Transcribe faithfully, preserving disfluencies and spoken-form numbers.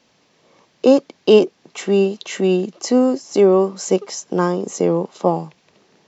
eight eight three three two Zero six nine Zero four